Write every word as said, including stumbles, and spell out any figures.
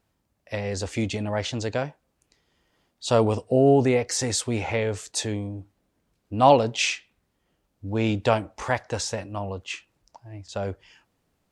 as a few generations ago. So with all the access we have to knowledge, we don't practice that knowledge. Okay? So